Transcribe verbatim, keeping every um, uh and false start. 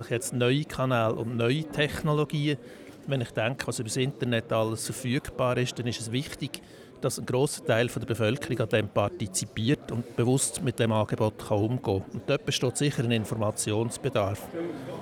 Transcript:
Jetzt neue Kanäle und neue Technologien. Wenn ich denke, was über das Internet alles verfügbar ist, dann ist es wichtig, dass ein grosser Teil der Bevölkerung an dem partizipiert und bewusst mit dem Angebot umgehen kann. Und dort besteht sicher ein Informationsbedarf.